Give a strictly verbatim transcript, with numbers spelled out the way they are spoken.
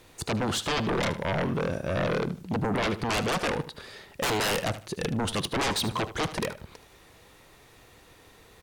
ta bostad då av, av eh, det bolaget de arbetar åt, eller ett bostadsbolag som är kopplat till det.